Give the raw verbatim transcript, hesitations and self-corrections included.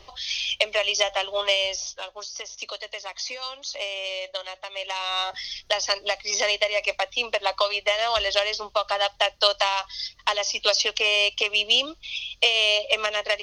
hem realitzat algunes, alguns xicotetes accions, eh, donat també la, la, la crisi sanitària que patim per la covid dinou, aleshores un poc adaptat tot a, a la situació que, que vivim. Eh, hem anat realitzant